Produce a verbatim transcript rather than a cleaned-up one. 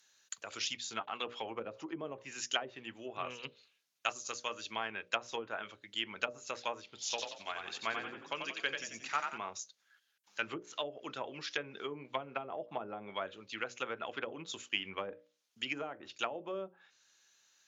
Dafür schiebst du eine andere Frau rüber, dass du immer noch dieses gleiche Niveau hast. Mhm. Das ist das, was ich meine. Das sollte einfach gegeben werden. Das ist das, was ich mit soft meine. Ich meine, wenn du konsequent diesen Cut machst, dann wird es auch unter Umständen irgendwann dann auch mal langweilig und die Wrestler werden auch wieder unzufrieden, weil, wie gesagt, ich glaube,